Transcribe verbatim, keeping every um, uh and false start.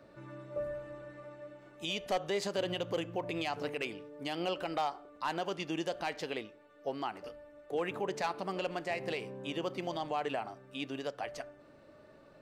ഈ തദ്ദേശ തെരഞ്ഞെടുപ്പ് റിപ്പോർട്ടിംഗ് യാത്രക്കിടയിൽ ഞങ്ങൾ കണ്ട അനവധി ദുരിത കാഴ്ചകളിൽ ഒന്നാണിത്. കോഴിക്കോട് ചാത്തമംഗലം പഞ്ചായത്തിലെ ഇരുപത്തിമൂന്നാം വാർഡിലാണ് ഈ ദുരിത കാഴ്ച.